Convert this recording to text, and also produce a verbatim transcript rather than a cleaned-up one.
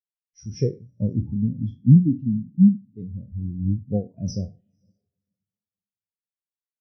social og økonomisk udvikling i den her periode, hvor altså